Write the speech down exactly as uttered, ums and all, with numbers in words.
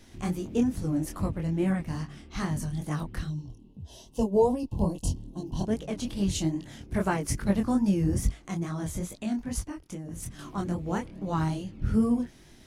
and the influence corporate America has on its outcome. The War Report on Public Education provides critical news, analysis, and perspectives on the what, why, who,